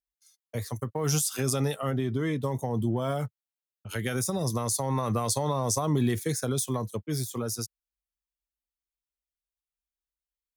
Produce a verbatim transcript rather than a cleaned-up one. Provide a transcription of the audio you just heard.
Fait qu'on peut pas juste raisonner un des deux et donc on doit regarder ça dans, dans, son, dans son ensemble et l'effet que ça a sur l'entreprise et sur la société.